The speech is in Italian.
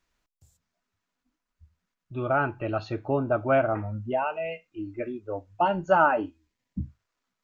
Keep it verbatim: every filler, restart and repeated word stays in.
Durante la seconda guerra mondiale il grido "Banzai!